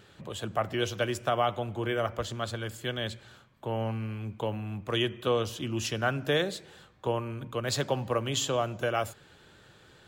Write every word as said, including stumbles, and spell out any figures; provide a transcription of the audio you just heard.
Pues el Partido Socialista va a concurrir a las próximas elecciones con, con proyectos ilusionantes, con, con ese compromiso ante la